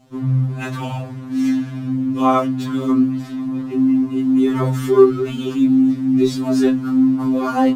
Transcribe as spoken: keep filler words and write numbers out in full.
at all. But, um, you know, for me, this wasn't quite